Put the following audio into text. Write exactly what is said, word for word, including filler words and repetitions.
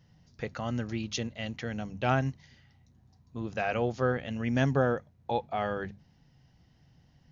Pick on the region, enter, and I'm done. Move that over. And remember our, our